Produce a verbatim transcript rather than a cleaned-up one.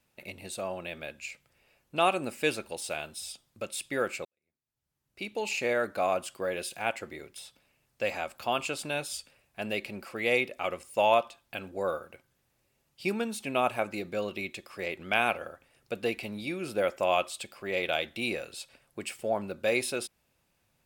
in his own image, not in the physical sense, but spiritually. People share God's greatest attributes. They have consciousness, and they can create out of thought and word. Humans do not have the ability to create matter, but they can use their thoughts to create ideas, which form the basis